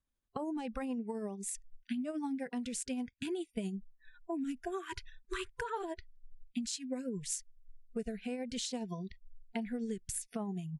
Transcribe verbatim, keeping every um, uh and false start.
Oh, my brain whirls. I no longer understand anything. Oh, my God, my God! And she rose, with her hair disheveled and her lips foaming.